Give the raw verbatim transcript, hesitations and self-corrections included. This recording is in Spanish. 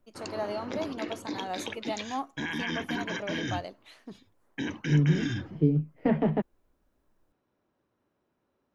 dicho que era de hombres y no pasa nada, así que te animo cien por ciento a que pruebes el pádel. Ujú, sí.